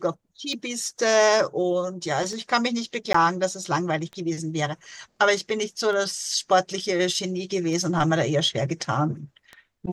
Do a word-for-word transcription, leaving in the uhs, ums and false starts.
auf der Skipiste und ja, also ich kann mich nicht beklagen, dass es langweilig gewesen wäre. Aber ich bin nicht so das sportliche Genie gewesen und habe mir da eher schwer getan.